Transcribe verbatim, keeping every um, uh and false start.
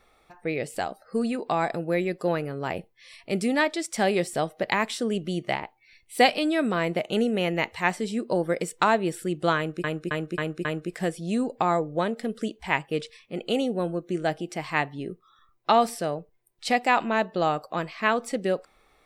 for yourself, who you are and where you're going in life. And do not just tell yourself, but actually be that. Set in your mind that any man that passes you over is obviously blind, blind, blind, blind, blind, because you are one complete package and anyone would be lucky to have you. Also, check out my blog on how to build